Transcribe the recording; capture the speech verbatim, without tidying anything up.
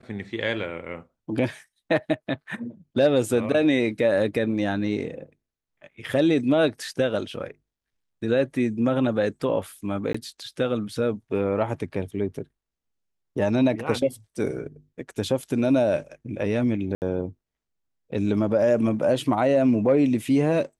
ان في آلة. وكان- لا بس اه. صدقني كا- كان يعني يخلي دماغك تشتغل شوية. دلوقتي دماغنا بقت تقف، ما بقتش تشتغل بسبب راحة الكالكوليتر. يعني انا يعني اكتشفت اكتشفت ان انا الايام اللي اللي ما بقى ما بقاش معايا موبايل اللي فيها